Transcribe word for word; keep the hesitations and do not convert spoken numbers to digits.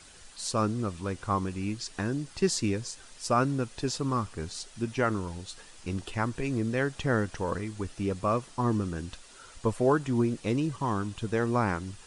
son of Lycomedes, and Tisias, son of Tisimachus, the generals, encamping in their territory with the above armament, before doing any harm to their land,